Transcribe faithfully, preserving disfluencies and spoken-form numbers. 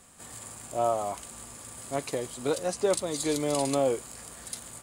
Uh, okay, so, but that's definitely a good mental note.